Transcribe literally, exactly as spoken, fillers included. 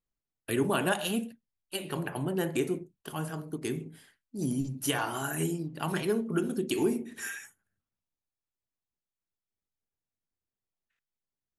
Ừ, đúng rồi, nó ép ép cộng đồng á, nên kiểu tôi coi xong tôi kiểu gì trời, ông này nó đứng đó tôi chửi.